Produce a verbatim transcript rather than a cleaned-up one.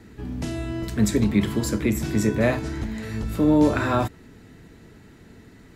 And it's really beautiful, so please visit there for our